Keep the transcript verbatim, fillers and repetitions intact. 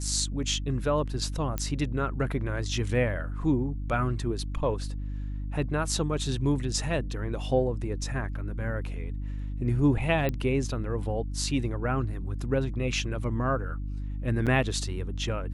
mists which enveloped his thoughts, he did not recognize Javert, who, bound to his post, had not so much as moved his head during the whole of the attack on the barricade, and who had gazed on the revolt seething around him with the resignation of a martyr and the majesty of a judge.